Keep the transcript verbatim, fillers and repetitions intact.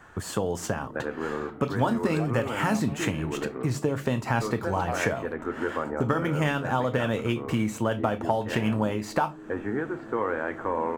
soul sound. But one thing that hasn't changed is their fantastic live show. The Birmingham, Alabama eight-piece, led by Paul Janeway, stopped. As you hear the story I call